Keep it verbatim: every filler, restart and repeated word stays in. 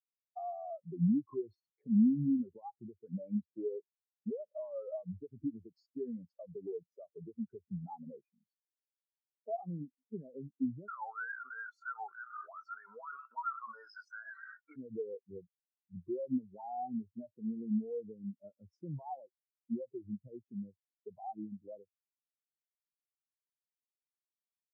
uh, the Eucharist, communion. There's lots of different names for it. What are um, different people's experience of the Lord's Supper, different Christian denominations? Well, I mean, you know, in, in general, there's several different ones. I mean, one one of them is, is that, you know, the, the bread and the wine is nothing really more than a, a symbolic representation of the body and blood of